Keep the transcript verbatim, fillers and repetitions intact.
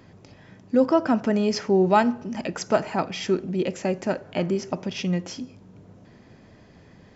local companies who want expert help should be excited at this opportunity